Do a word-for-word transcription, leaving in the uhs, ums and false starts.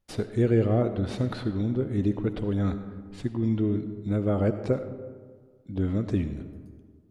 Herrera de cinq secondes et l'Équatorien Segundo Navarrete de vingt et une.